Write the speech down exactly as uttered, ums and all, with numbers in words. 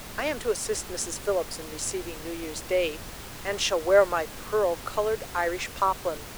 I am to assist Missus Phillips in receiving New Year's Day, and shall wear my pearl-colored Irish poplin